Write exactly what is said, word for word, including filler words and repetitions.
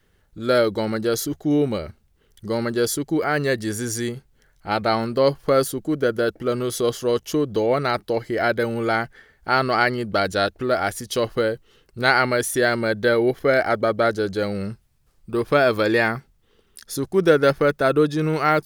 Le gɔmedzesukuwo me, gɔmedzesuku anye dzizizi, aɖaŋudɔ ƒe sukudede kple nusɔsrɔ̃ tso dɔwɔna tɔxɛ aɖe ŋu la anɔ anyi gbadza kple asitsɔƒe na ame sia ame ɖe woƒe agbagba dzedze ŋu. Ɖoƒe evelia, sukudede ƒe taɖodzinu